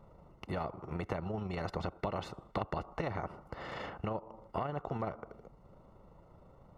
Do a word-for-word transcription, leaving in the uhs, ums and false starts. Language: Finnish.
ja miten mun mielestä on se paras tapa tehdä. No aina kun mä